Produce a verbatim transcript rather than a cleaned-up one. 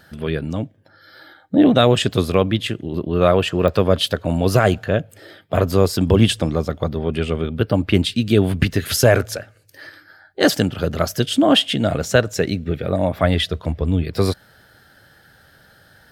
wojenną. No i udało się to zrobić, udało się uratować taką mozaikę, bardzo symboliczną dla zakładów odzieżowych Bytom, pięć igieł wbitych w serce. Jest w tym trochę drastyczności, no ale serce, igły, wiadomo, fajnie się to komponuje. To